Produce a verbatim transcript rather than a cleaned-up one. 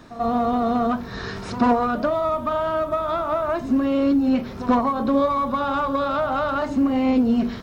Сподобалось мені, сподобалось мені.